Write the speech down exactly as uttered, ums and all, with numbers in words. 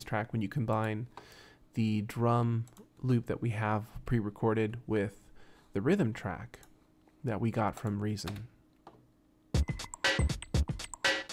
track when you combine the drum loop that we have pre-recorded with the rhythm track that we got from Reason.